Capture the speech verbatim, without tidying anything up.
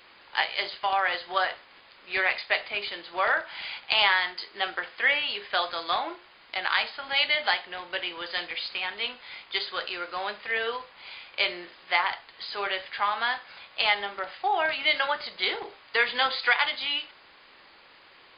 uh, as far as what your expectations were. And number three, you felt alone and isolated, like nobody was understanding just what you were going through in that sort of trauma. And number four, you didn't know what to do. There's no strategy